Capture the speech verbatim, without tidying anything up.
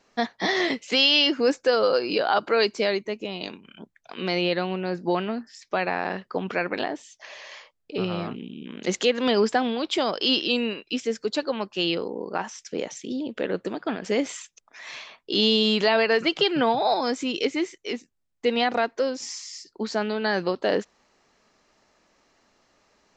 Sí, justo yo aproveché ahorita que mm, me dieron unos bonos para comprármelas. Ajá. Em, es que me gustan mucho y, y, y se escucha como que yo gasto y así, pero tú me conoces. Y la verdad es de que no, sí, ese es, es- tenía ratos usando unas botas